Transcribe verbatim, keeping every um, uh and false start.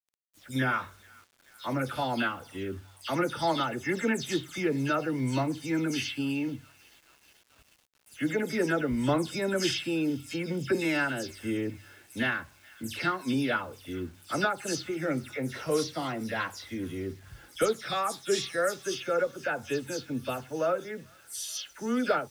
Nah, I'm going to call him out, dude. I'm going to call him out. If you're going to just be another monkey in the machine, if you're going to be another monkey in the machine feeding bananas, dude, nah, you count me out, dude. I'm not going to sit here and, and co-sign that too, dude. Those cops, those sheriffs that showed up at that business in Buffalo, dude, screw that